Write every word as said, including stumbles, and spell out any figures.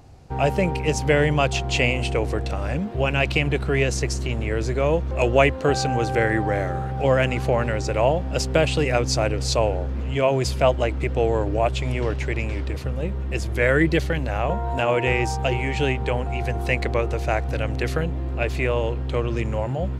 I think it's very much changed over time. When I came to Korea sixteen years ago, a white person was very rare, or any foreigners at all, especially outside of Seoul. You always felt like people were watching you or treating you differently. It's very different now. Nowadays, I usually don't even think about the fact that I'm different. I feel totally normal.